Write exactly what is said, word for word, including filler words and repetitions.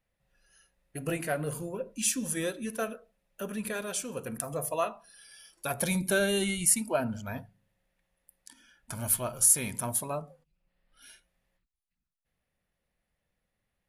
Eu brincar na rua e chover e eu estar a brincar à chuva. Também estamos a falar de há trinta e cinco anos, não é? Estamos a falar, sim, estamos a falar.